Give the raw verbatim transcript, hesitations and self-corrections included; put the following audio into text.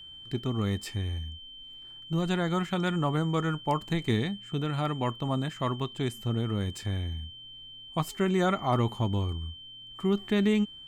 তো রয়েছে। দু হাজার এগারো সালের নভেম্বরের পর থেকে সুদের হার বর্তমানে সর্বোচ্চ স্তরে রয়েছে। অস্ট্রেলিয়ার আরও খবর। Truth telling